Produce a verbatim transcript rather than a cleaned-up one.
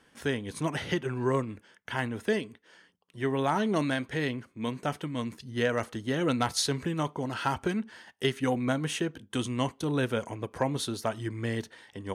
thing. It's not a hit and run kind of thing. You're relying on them paying month after month, year after year, and that's simply not going to happen if your membership does not deliver on the promises that you made in your